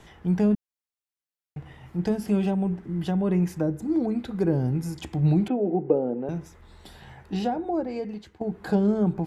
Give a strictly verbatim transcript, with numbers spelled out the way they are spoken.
Então, então assim, eu já, já morei em cidades muito grandes, tipo, muito urbanas. Já morei ali, tipo, campo,